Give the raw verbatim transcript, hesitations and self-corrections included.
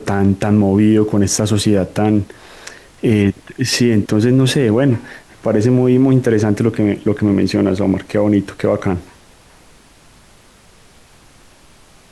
tan, tan movido, con esta sociedad tan... Eh, sí, entonces no sé, bueno, me parece muy, muy interesante lo que me, lo que me mencionas, Omar, qué bonito, qué bacán.